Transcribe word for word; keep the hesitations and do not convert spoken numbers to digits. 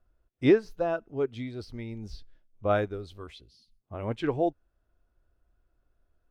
Is that what Jesus means by those verses? I want you to hold